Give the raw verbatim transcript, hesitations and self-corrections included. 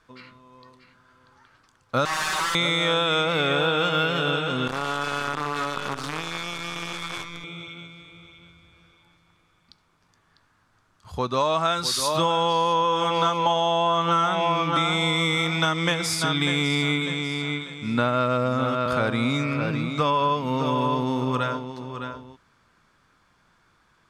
خدا هست و نمانندی نه مثلی نه قرین دارد